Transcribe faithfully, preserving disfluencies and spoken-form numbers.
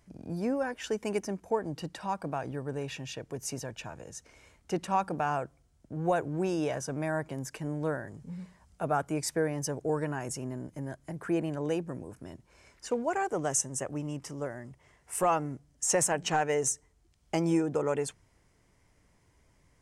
You actually think it's important to talk about your relationship with Cesar Chavez, to talk about what we as Americans can learn mm-hmm. about the experience of organizing and, and, and creating a labor movement. So what are the lessons that we need to learn from Cesar Chavez and you, Dolores?